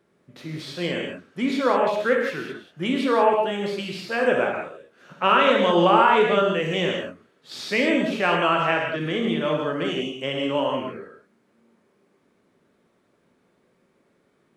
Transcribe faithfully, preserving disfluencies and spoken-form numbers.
to sin. These are all scriptures. These are all things he said about it. I am alive unto him. Sin shall not have dominion over me any longer.